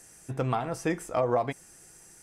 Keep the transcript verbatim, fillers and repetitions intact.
The minor sixths are rubbing